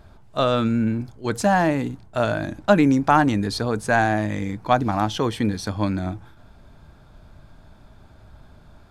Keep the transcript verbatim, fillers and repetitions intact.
嗯，我在呃二零零八年的时候，在瓜地马拉受训的时候呢，